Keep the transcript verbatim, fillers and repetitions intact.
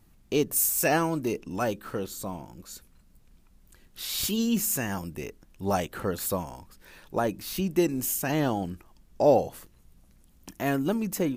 it sounded like her songs. She sounded like her songs. Like, she didn't sound off. And let me tell you